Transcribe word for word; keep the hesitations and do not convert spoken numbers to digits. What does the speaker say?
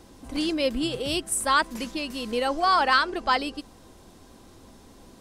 three में भी एक साथ दिखेगी निरहुआ और आम्रपाली की